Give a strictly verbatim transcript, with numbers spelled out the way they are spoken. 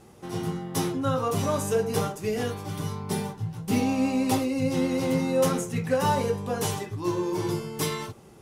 На вопрос один ответ, и он стекает по стеклу.